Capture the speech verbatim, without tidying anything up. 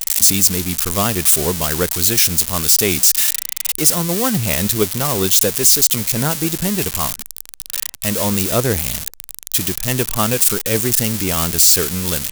These may be provided for by requisitions upon the states, is on the one hand to acknowledge that this system cannot be depended upon, and on the other hand, to depend upon it for everything beyond a certain limit.